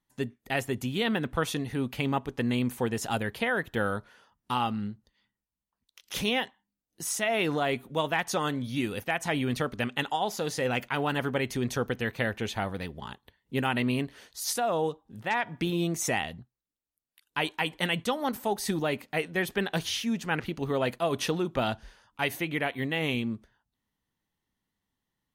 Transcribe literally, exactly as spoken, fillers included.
the as the D M and the person who came up with the name for this other character, um, can't say like, well, that's on you if that's how you interpret them, and also say like, I want everybody to interpret their characters however they want. You know what I mean? So that being said, I, I and I don't want folks who like, I, there's been a huge amount of people who are like, oh, Chalupa, I figured out your name.